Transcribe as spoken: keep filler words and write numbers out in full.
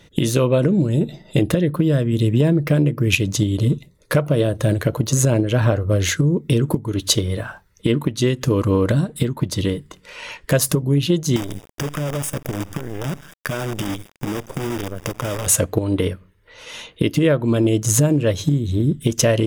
Izooba rimwe entare ku yabiire byami kandi egwejegyeire, kapa yatandika kugizaanira aha rubaju erikugurukyera, erikugyetoroora erikugira eti kasita ogwejegyeire tokabaasa kumpurira kandi n'okundeeba tokabaasa kundeeba. Eki yaguma neegizaanira haihi ekyari